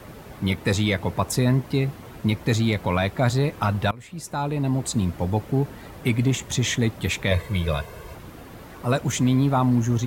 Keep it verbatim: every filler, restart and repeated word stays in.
Někteří jako pacienti, někteří jako lékaři a další stáli nemocným po boku, i když přišly těžké chvíle. Ale už nyní vám můžu říct,